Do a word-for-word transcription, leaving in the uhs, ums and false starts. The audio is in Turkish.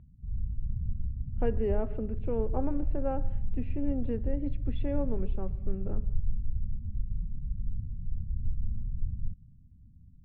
Hadi ya, fındıkçı ol. Ama mesela düşününce de hiç bu şey olmamış aslında.